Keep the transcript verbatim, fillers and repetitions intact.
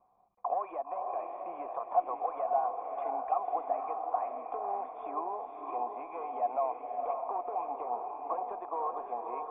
嗰日咧就係四月十七號嗰日啊，全柬埔寨嘅大中小城市嘅人咯，一個都唔剩，滾出呢個城市。